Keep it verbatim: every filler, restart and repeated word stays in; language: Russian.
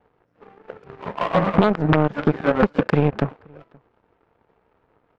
Макс Барских, по секрету.